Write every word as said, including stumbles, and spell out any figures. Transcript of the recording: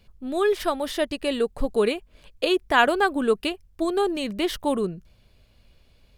মূল সমস্যাটিকে লক্ষ্য করে এই তাড়নাগুলোকে পুনঃনির্দেশ করুন।